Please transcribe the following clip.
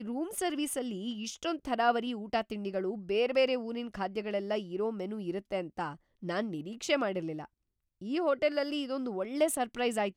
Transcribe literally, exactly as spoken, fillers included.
Room ಸರ್ವಿಸಲ್ಲಿ ಇಷ್ಟೊಂದ್ ಥರಾವರಿ ಊಟ-ತಿಂಡಿಗಳು, ಬೇರ್ಬೇರೆ ಊರಿನ್ ಖಾದ್ಯಗಳೆಲ್ಲ ಇರೋ ಮೆನು ಇರತ್ತೆ ಅಂತ ನಾನ್ ನಿರೀಕ್ಷೆ ಮಾಡಿರ್ಲಿಲ್ಲ. ಈ ಹೋಟೆಲಲ್ಲಿ ಇದೊಂದ್ ಒಳ್ಳೆ ಸರ್ಪ್ರೈಸ್ ಆಯ್ತು!